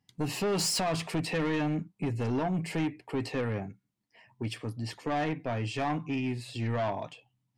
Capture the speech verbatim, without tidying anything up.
The first such criterion is the long trip criterion, which was described by Jean-Yves Girard.